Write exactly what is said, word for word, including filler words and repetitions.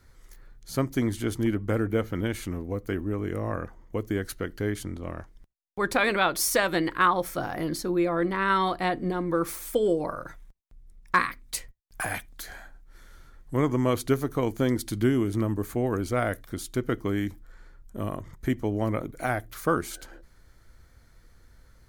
Some things just need a better definition of what they really are, what the expectations are. We're talking about seven alpha, and so we are now at number four, act. Act. One of the most difficult things to do is number four is act, because typically uh, people want to act first.